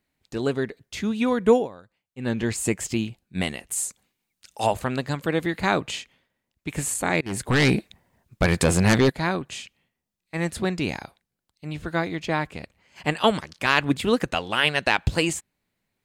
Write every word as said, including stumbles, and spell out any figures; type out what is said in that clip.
delivered to your door in under sixty minutes. All from the comfort of your couch. Because society is great, but it doesn't have your couch. And it's windy out. And you forgot your jacket. And oh my God, would you look at the line at that place?